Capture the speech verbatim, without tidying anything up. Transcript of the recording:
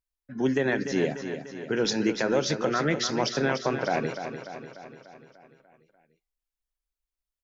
bull d'energia, però els indicadors econòmics mostren el contrari.